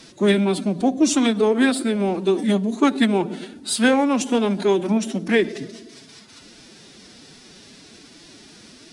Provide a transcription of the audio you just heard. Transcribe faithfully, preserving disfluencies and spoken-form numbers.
kojima smo pokušali da objasnimo da i obuhvatimo sve ono što nam kao društvo preti.